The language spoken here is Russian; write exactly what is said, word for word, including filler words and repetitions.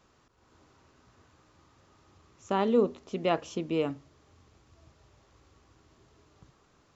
салют тебя к себе